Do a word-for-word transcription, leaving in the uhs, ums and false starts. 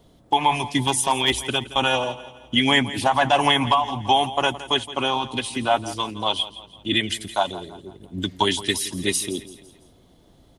com uma motivação extra para, e um, em- já vai dar um embalo bom para depois para outras cidades onde nós iremos tocar eh, depois desse, desse